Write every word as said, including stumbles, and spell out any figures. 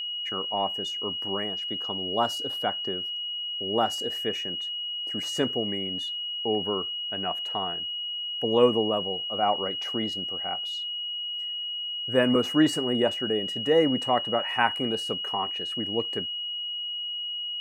your office or branch become less effective, less efficient through simple means over enough time, below the level of outright treason perhaps. Then most recently, yesterday and today, we talked about hacking the subconscious. We looked at